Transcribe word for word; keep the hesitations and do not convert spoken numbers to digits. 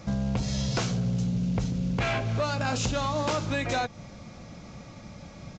But I sure think I